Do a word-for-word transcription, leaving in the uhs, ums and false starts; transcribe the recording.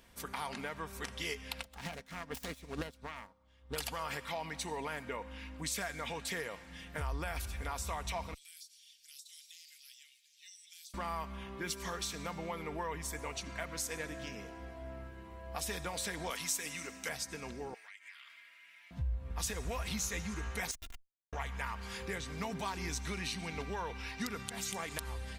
I'll never forget, I had a conversation with Les Brown. Les Brown had called me to Orlando. We sat in the hotel, and I left, and I started talking to Les, and I started naming like, yo, you, Les Brown, this person, number one in the world. He said, don't you ever say that again. I said, don't say what? He said, you the best in the world right now. I said, what? He said, you the best right now. There's nobody as good as you in the world. You're the best right now.